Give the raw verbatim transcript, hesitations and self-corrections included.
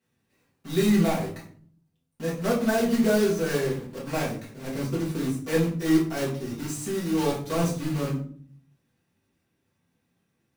Lee Naik. Not Nike, guys, uh, but Nike. And I can spell it for his N A I K. He's C E O of TransUnion